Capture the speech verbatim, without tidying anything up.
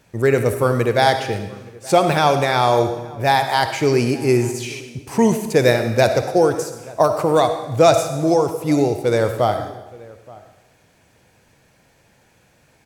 writ of affirmative action, somehow now that actually is proof to them that the courts are corrupt, thus more fuel for their fire.